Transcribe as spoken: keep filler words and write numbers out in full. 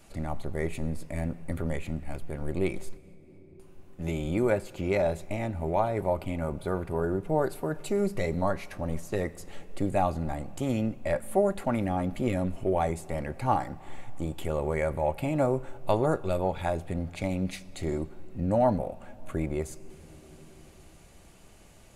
observations and information has been released. The U S G S and Hawaii Volcano Observatory reports for Tuesday, March twenty-sixth, two thousand nineteen at four twenty-nine p m Hawaii Standard Time. The Kilauea volcano alert level has been changed to normal. Previous